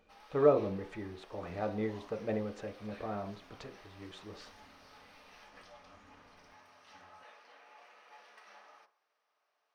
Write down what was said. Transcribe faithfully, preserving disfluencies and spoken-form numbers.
The Roman refused, for he had news that many were taking up arms, but it was useless.